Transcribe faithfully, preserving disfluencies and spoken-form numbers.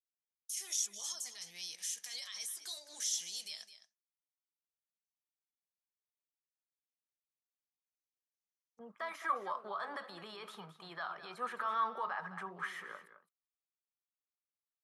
确实，我好像感觉也是，感觉 S 更务实一点。嗯，但是我我 N 的比例也挺低的，也就是刚刚过百分之五十。